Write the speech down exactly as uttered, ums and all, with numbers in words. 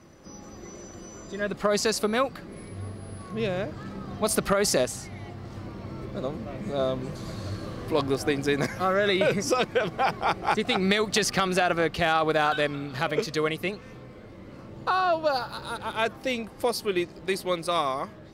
Do you know the process for milk? Yeah. What's the process? I don't know. Um, plug those things in. Oh, really? Do you think milk just comes out of a cow without them having to do anything? Oh, well, I, I think possibly these ones are.